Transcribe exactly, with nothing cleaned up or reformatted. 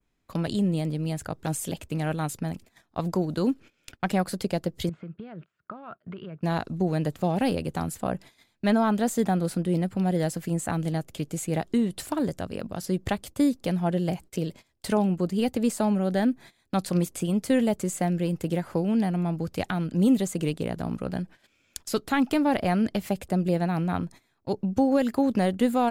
komma in i en gemenskap bland släktingar och landsmän av godo. Man kan också tycka att det principiellt ska det egna boendet vara eget ansvar. Men å andra sidan då, som du är inne på Maria, så finns anledning att kritisera utfallet av E B O. Alltså i praktiken har det lett till trångboddhet i vissa områden. Något som i sin tur lett till sämre integration än om man bott i and- mindre segregerade områden. Så tanken var en, effekten blev en annan. Och Boel Godner, du var